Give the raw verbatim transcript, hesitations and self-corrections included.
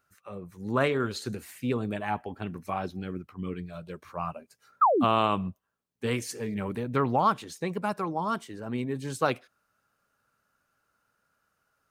of layers to the feeling that Apple kind of provides whenever they're promoting uh, their product. Um, they, you know, their, their launches. Think about their launches. I mean, it's just like